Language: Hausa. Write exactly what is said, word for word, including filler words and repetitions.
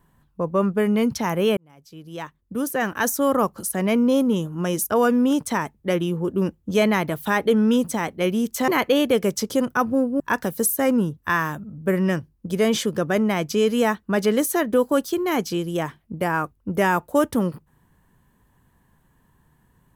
babban birnin tarayyar Najeriya. Dutsen Aso Rock sananne ne mai tsawon mita ɗari huɗu, yana da faɗin mita ɗari tara. Yana ɗaya daga cikin abubuwan aka fi sani a birnin. Gidan shugaban Najeriya, Majalisar Dokokin Najeriya da, da Kotun